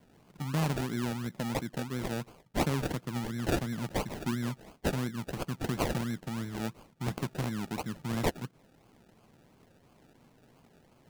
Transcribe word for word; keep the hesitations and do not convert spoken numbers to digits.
bardzo ujemny pomysł i tego, że przejść taką będziemy w stanie opcji wspólnie, to jednocześnie przejść wspólnie pomysłu wykopieniu również myśli.